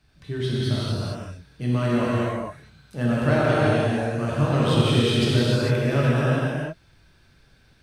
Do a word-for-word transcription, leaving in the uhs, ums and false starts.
Pearson Sun in my yard. And I'm proud of it. My homeowner association says that they can